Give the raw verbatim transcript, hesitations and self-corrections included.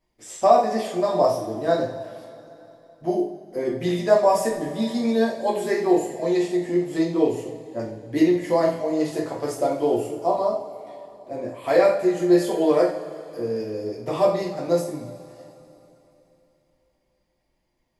Sadece şundan bahsediyorum. Yani bu e, bilgiden bahsetmiyorum. Bilgim yine o düzeyde olsun. on yaşındaki çocuk düzeyinde olsun. Yani benim şu anki on yaşta kapasitemde olsun. Ama yani hayat tecrübesi olarak e, daha bir nasıl diyeyim,